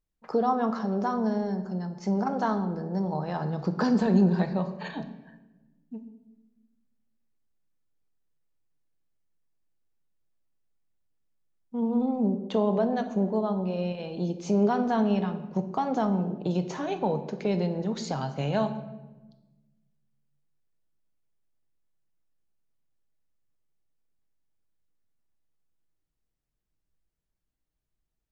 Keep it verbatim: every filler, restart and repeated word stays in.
그러면 간장은 그냥 진간장 넣는 거예요? 아니면 국간장인가요? 음, 저 맨날 궁금한 게 이 진간장이랑 국간장 이게 차이가 어떻게 되는지 혹시 아세요?